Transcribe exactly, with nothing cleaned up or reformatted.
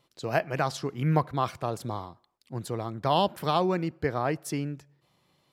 So hat man das schon immer gemacht als Mann. Und solange da die Frauen nicht bereit sind,